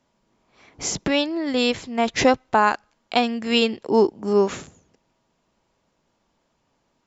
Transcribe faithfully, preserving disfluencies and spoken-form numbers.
Springleaf Nature Park and Greenwood Grove